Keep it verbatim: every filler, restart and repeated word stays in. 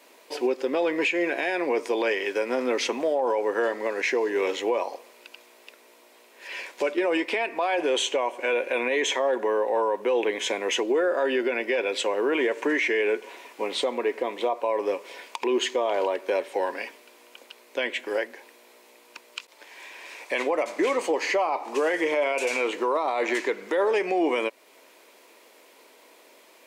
with the milling machine and with the lathe, and then there's some more over here I'm going to show you as well. But you know, you can't buy this stuff at, at an Ace Hardware or a building center, so where are you going to get it? So I really appreciate it when somebody comes up out of the blue sky like that for me. Thanks, Greg. And what a beautiful shop Greg had in his garage. You could barely move in there.